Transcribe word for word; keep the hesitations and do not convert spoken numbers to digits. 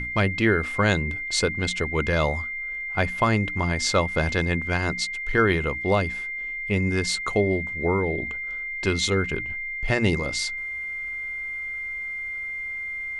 "My dear friend," said Mister Waddell, "I find myself at an advanced period of life in this cold world, deserted, penniless,